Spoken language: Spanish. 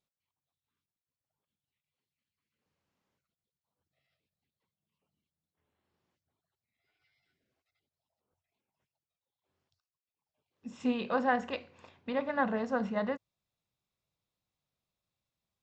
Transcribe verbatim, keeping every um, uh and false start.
Sí, o sea, es que mira que en las redes sociales